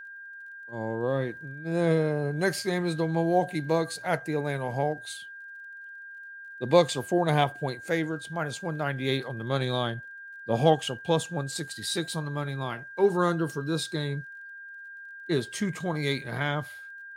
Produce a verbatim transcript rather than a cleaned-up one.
All right. Uh, next game is the Milwaukee Bucks at the Atlanta Hawks. The Bucks are four and a half point favorites, minus one ninety-eight on the money line. The Hawks are plus one sixty-six on the money line. Over under for this game is two twenty-eight and a half.